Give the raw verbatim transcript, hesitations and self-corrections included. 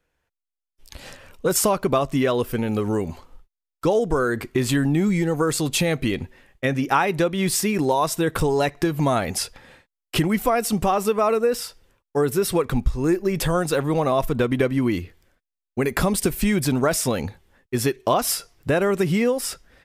Let's talk about the elephant in the room. Goldberg is your new Universal Champion, and the I W C lost their collective minds. Can we find some positive out of this? Or is this what completely turns everyone off of W W E? When it comes to feuds in wrestling, is it us that are the heels?